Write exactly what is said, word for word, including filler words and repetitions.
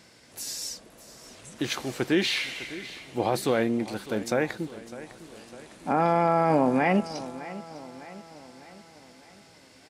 Ich rufe dich. Wo hast du eigentlich dein Zeichen? Ah, Moment.